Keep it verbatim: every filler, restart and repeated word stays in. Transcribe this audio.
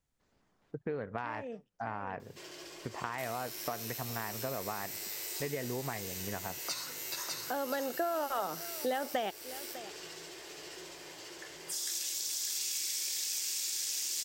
ก็คือแบบว่าใช่อ่าใช่สุดท้ายแบบว่าตอนไปทำงานมันก็แบบว่าได้เรียนรู้ใหม่อย่างนี้เหรอครับเออมันก็แล้วแต่แล้วแต่